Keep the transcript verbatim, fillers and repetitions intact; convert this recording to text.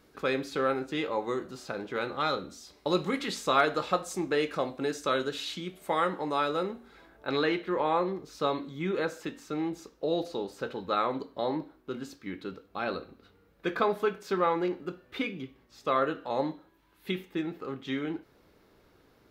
claimed sovereignty over the Sandrain Islands. On the British side, the Hudson Bay Company started a sheep farm on the island, and later on some U S citizens also settled down on the disputed island. The conflict surrounding the pig started on fifteenth of June